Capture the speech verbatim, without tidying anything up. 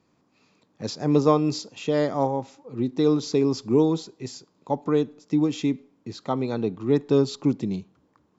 as Amazon's share of retail sales grows its corporate stewardship is coming under greater scrutiny